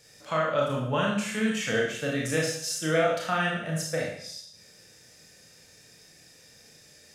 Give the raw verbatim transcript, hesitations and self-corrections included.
part of the one true church that exists throughout time and space.